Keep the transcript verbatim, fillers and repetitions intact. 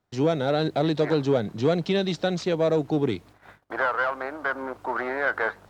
Joan, ara, ara li toca al Joan. Joan, quina distància vareu cobrir? Mira, realment vam cobrir aquest